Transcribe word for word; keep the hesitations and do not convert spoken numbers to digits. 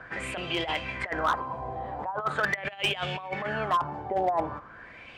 sembilan Januari. Kalau saudara yang mau menginap dengan